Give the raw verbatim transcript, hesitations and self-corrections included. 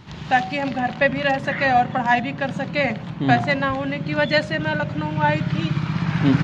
ताकि हम घर पे भी रह सके और पढ़ाई भी कर सके। पैसे ना होने की वजह से मैं लखनऊ आई थी।